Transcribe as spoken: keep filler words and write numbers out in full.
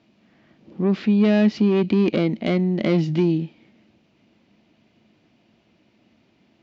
Rufiyaa, C A D and N S D.